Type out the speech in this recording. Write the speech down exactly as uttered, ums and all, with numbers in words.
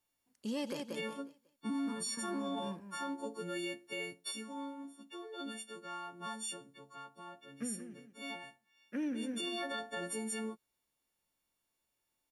家で。うんうんうんうんうん。